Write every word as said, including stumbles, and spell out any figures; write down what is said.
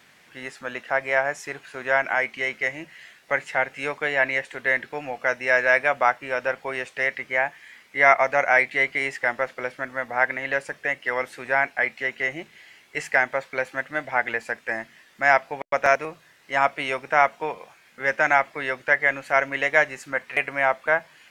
कि इसमें लिखा गया है सिर्फ सुजान आई टी आई के ही परीक्षार्थियों को यानी स्टूडेंट को मौका दिया जाएगा। बाकी अदर कोई स्टेट या या अदर आई टी आई के इस कैंपस प्लेसमेंट में भाग नहीं ले सकते हैं। केवल सुजान आई टी आई के ही इस कैंपस प्लेसमेंट में भाग ले सकते हैं। मैं आपको बता दूं, यहाँ पे योग्यता आपको वेतन आपको योग्यता के अनुसार मिलेगा, जिसमें ट्रेड में आपका